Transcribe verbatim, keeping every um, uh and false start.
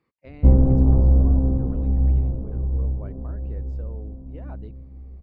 and it's across the world. You're really competing with a worldwide market. So yeah, they